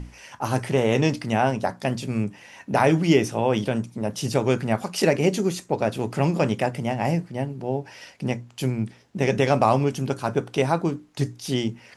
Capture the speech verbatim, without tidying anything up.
아, 그래. 애는 그냥 약간 좀 날 위해서 이런 그냥 지적을 그냥 확실하게 해주고 싶어가지고 그런 거니까 그냥, 아유, 그냥 뭐, 그냥 좀 내가, 내가 마음을 좀 더 가볍게 하고 듣지.